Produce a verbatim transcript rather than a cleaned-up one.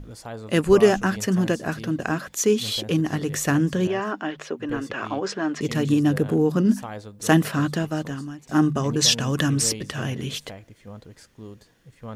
Er wurde achtzehnhundertachtundachtzig in Alexandria als sogenannter Auslandsitaliener geboren. Sein Vater war damals am Bau des Staudamms beteiligt.